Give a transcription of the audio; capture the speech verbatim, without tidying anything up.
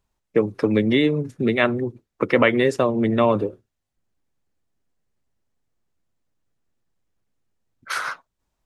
kiểu kiểu mình nghĩ mình ăn một cái bánh đấy xong mình no rồi.